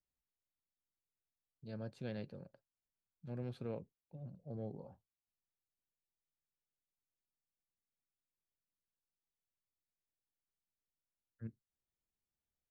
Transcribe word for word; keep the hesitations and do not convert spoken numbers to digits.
いや、間違いないと思う。俺もそれは思うわ。うん。